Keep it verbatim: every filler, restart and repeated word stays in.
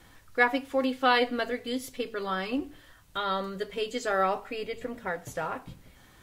Graphic forty-five Mother Goose paper line. Um, the pages are all created from cardstock.